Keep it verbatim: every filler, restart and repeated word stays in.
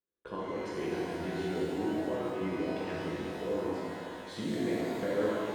complex data gives you a group quantity that can't be performed. So you can make a fair